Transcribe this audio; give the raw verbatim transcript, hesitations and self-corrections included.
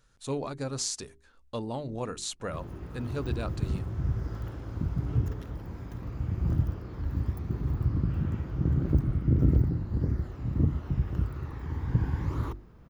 So I got a stick, a long water sprout, and held it out to him.